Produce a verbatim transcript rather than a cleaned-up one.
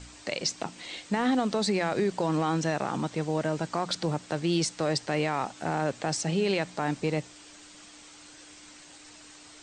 tuotteista. Nämähän on tosiaan Y K:n lanseeraamat jo vuodelta kaksituhattaviisitoista ja ää, tässä hiljattain pidettiin